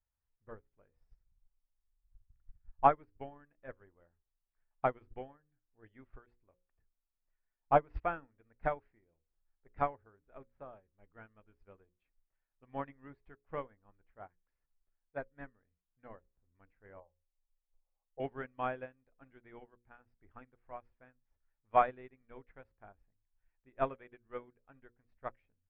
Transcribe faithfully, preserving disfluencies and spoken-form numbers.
Birthplace. I was born everywhere. I was born where you first looked. I was found in the cow fields, the cowherds outside my grandmother's village, the morning rooster crowing on the tracks, that memory north of Montreal. Over in Myland, under the overpass, behind the frost fence, violating no trespassing, the elevated road under construction,